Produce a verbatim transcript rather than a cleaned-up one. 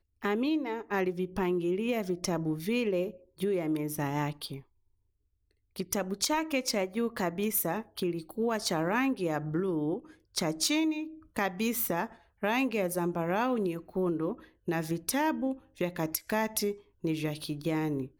Amina alivipangilia vitabu vile juu ya meza yake. Kitabu chake cha juu kabisa kilikuwa cha rangi ya bluu, cha chini kabisa rangi ya zambarau nyekundu, na vitabu vya katikati ni vya kijani.